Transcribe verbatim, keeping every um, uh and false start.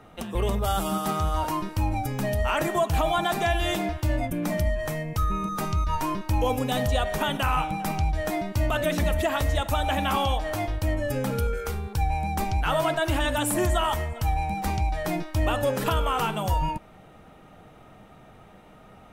Arribo kawana geli Omuna njia panda Bageshika pia njia panda henao Na wawadani hayaga siza Bago kamarano